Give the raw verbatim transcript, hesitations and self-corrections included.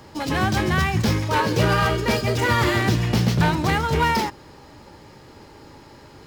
Another night while you're making time.